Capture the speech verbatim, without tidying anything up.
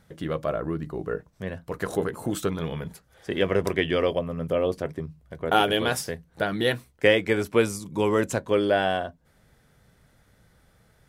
que iba para Rudy Gobert. Mira. Porque jugué justo en el momento. Sí, y aparte porque lloró cuando no entró al All-Star Team. Además, fue, sí. también. Que, que después Gobert sacó la...